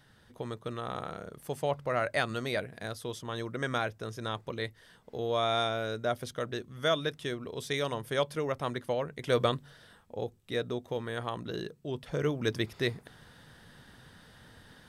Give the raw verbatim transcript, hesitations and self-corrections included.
kommer kunna få fart på det här ännu mer, så som man gjorde med Mertens i Napoli, och därför ska det bli väldigt kul att se honom, för jag tror att han blir kvar i klubben och då kommer ju han bli otroligt viktig.